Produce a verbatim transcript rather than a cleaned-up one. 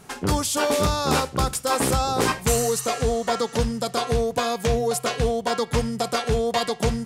Du show up, packst das ab. Wo ist der Ober, du komm da, der Ober? Wo ist der Ober, du komm da, der Ober, du komm